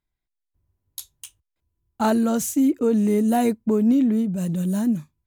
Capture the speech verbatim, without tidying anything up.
A lọ sí Olè Láìpò nílùú Ìbàdàn lánàá